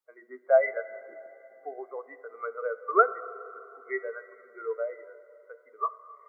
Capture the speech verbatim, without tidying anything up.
les détails, là, pour aujourd'hui, ça nous mènerait un peu loin, mais on peut trouver l'anatomie de l'oreille facilement.